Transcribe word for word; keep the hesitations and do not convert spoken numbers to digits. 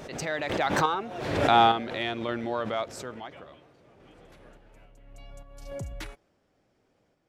at Teradek dot com um, and learn more about ServeMicro.